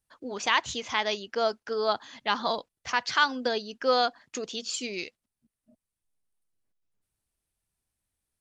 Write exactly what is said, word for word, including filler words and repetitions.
武侠题材的一个歌，然后他唱的一个主题曲。